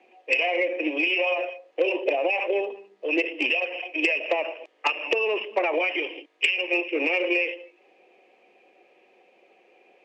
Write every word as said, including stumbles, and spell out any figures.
será retribuida con trabajo, honestidad y lealtad. A todos los paraguayos quiero mencionarle